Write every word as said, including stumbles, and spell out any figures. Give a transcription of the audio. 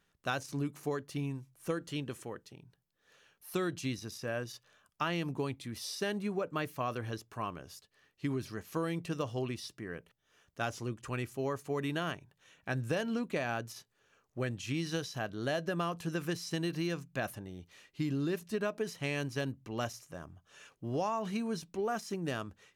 That's Luke fourteen, thirteen to fourteen. Third, Jesus says, I am going to send you what my Father has promised. He was referring to the Holy Spirit. That's Luke twenty-four, forty-nine. And then Luke adds, when Jesus had led them out to the vicinity of Bethany, he lifted up his hands and blessed them. While he was blessing them,